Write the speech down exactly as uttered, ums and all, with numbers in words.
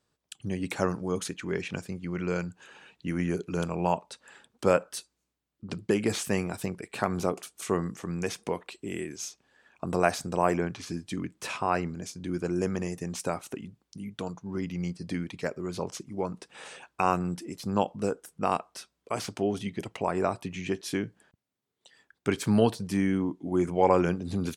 you know, your current work situation, I think you would learn you would learn a lot. But the biggest thing I think that comes out from from this book is, and the lesson that I learned, is to do with time, and it's to do with eliminating stuff that you, you don't really need to do to get the results that you want. And it's not that that, I suppose you could apply that to jiu-jitsu, but it's more to do with what I learned in terms of